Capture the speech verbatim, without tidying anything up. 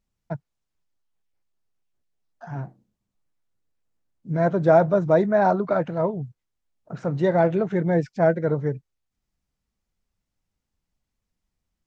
हाँ, मैं तो जा बस भाई, मैं आलू काट रहा हूँ। अब सब्जियां काट लो फिर मैं स्टार्ट करूँ फिर।